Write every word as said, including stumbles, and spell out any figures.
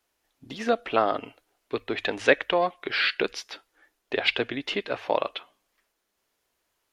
Dieser Plan wird durch den Sektor gestützt, der Stabilität erfordert.